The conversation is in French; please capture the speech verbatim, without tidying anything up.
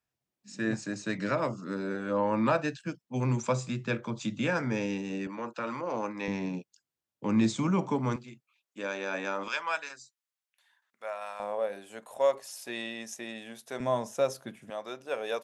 C'est, c'est, c'est grave. Euh, on a des trucs pour nous faciliter le quotidien, mais mentalement, on est, on est sous l'eau, comme on dit. Il y a, il y a, il y a un vrai malaise. Bah ouais, je crois que c'est c'est justement ça ce que tu viens de dire. Il y a